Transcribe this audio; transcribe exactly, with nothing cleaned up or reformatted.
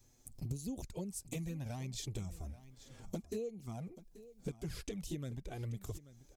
besucht uns in den rheinischen Dörfern. Und irgendwann wird bestimmt jemand mit einem Mikrofon